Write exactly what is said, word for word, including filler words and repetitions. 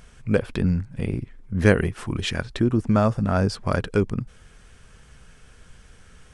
left in a very foolish attitude with mouth and eyes wide open.